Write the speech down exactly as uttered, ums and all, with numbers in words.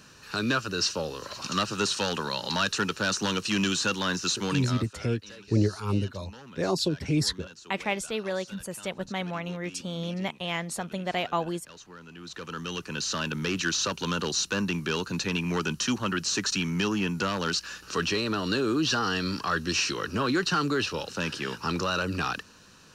Enough of this folderol. Enough of this folderol. My turn to pass along a few news headlines this morning. Easy to take when you're on the go. They also taste good. I try to stay really consistent with my morning routine, and something that I always... Elsewhere in the news, Governor Milliken has signed a major supplemental spending bill containing more than two hundred sixty million dollars. For J M L News, I'm Art Beshore. No, you're Tom Gerswold. Thank you. I'm glad I'm not.